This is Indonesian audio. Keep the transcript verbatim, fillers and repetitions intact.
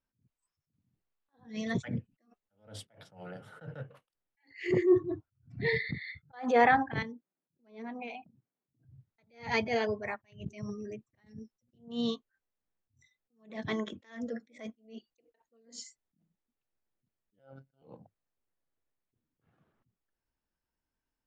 Alhamdulillah sih Respect, gitu. aku respect sama beliau. Soalnya jarang kan, kebanyakan kayak ada ada lah beberapa gitu yang menyulitkan ini, memudahkan kita untuk bisa lebih cepat lulus. Ya betul.